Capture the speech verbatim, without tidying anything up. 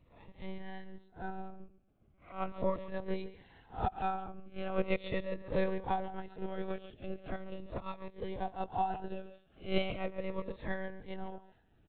and um, unfortunately, um, you know, addiction is clearly part of my story, which has turned into obviously a, a positive thing. I've been able to turn, you know,